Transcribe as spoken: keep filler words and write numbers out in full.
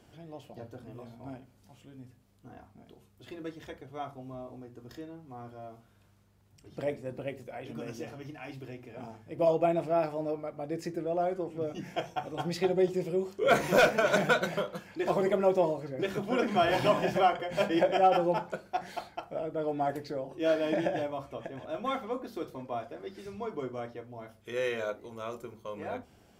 Geen last van. Je hebt er geen last van? Nee, absoluut niet. Nou ja, nee. Tof. Misschien een beetje een gekke vraag om, uh, om mee te beginnen, maar... Uh, het, breekt, het breekt het ijs een beetje. Ik wil zeggen, een beetje een ijsbreker. Ja. Ik wou al bijna vragen van, maar, maar dit ziet er wel uit? Of, uh, ja. Dat is misschien een beetje te vroeg. Maar goed, ik heb het nooit al gezegd. Ligt gevoelig bij je grapjes maken. Ja, ja, daarom, ja, daarom maak ik zo. Ja, nee, niet, jij mag dat. En Marv heeft ook een soort van baard, hè? Weet je, een mooi boy baardje hebt, Marv. Ja, ja, ik onderhoud hem gewoon. Ja?